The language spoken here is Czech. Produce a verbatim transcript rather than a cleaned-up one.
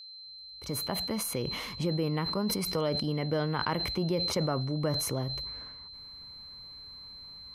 Představte si, že by na konci století nebyl na Arktidě třeba vůbec led.